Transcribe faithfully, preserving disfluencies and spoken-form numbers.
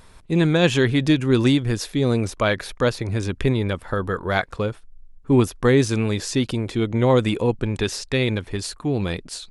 In a measure, he did relieve his feelings by expressing his opinion of Herbert Ratcliffe, who was brazenly seeking to ignore the open disdain of his schoolmates.